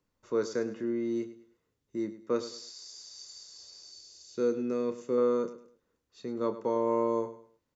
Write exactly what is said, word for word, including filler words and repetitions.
For a century, he personified Singapore